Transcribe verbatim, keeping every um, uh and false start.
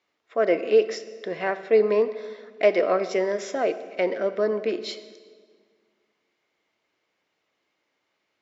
for the eggs to have remained at the original site, an urban beach.